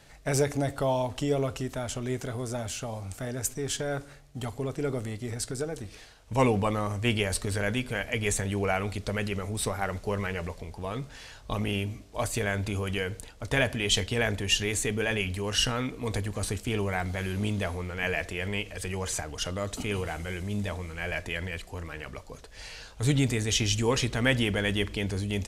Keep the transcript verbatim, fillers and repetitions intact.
Ezeknek a kialakítása, létrehozása, fejlesztése gyakorlatilag a végéhez közeledik? Valóban a végéhez közeledik, egészen jól állunk, itt a megyében huszonhárom kormányablakunk van, ami azt jelenti, hogy a települések jelentős részéből elég gyorsan, mondhatjuk azt, hogy fél órán belül mindenhonnan el lehet érni, ez egy országos adat, fél órán belül mindenhonnan el lehet érni egy kormányablakot. Az ügyintézés is gyors, itt a megyében egyébként az ügyintézés